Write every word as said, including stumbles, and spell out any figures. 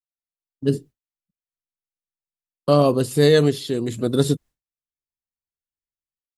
بس اه بس هي مش مش مدرسة.